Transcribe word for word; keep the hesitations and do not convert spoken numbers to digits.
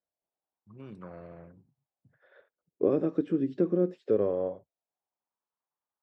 いいなぁ。わあ、なんかちょっと行きたくなってきたな。